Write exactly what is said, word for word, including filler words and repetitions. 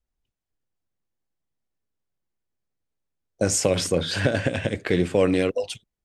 E, sor sor. California Roll çok.